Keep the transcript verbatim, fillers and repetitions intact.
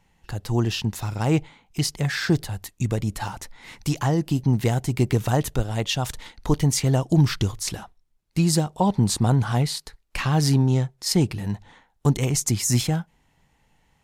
katholischen Pfarrei ist erschüttert über die Tat, die allgegenwärtige Gewaltbereitschaft potenzieller Umstürzler. Dieser Ordensmann heißt Kasimir Zeglen und er ist sich sicher,